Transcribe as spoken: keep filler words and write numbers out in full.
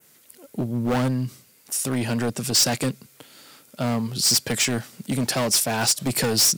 one three hundredth of a second. Um, it's this picture. You can tell it's fast because